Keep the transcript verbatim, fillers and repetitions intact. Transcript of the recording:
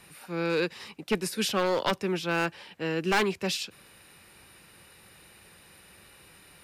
w, kiedy słyszą o tym, że dla nich też